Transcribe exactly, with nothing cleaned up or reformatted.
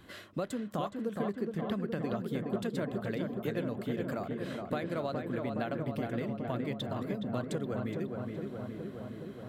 மற்றும் தாக்குதல்களுக்கு திட்டமிட்டது ஆகிய குற்றச்சாட்டுகளை எதிர்நோக்கியிருக்கிறார். பயங்கரவாத குழுவின் நடவடிக்கைகளில் பங்கேற்றதாக மற்றொருவர் மீது